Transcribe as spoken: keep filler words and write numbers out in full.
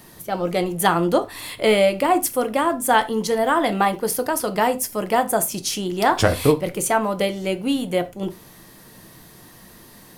stiamo organizzando, eh, Guides for Gaza in generale, ma in questo caso Guides for Gaza Sicilia, certo, perché siamo delle guide appunto